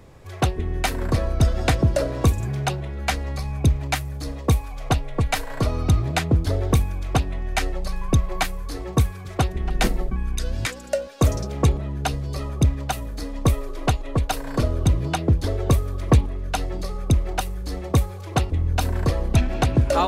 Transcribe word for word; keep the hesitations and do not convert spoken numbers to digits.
How